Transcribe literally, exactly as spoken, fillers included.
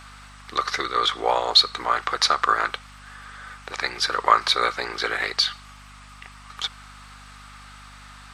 look through those walls that the mind puts up around the things that it wants or the things that it hates.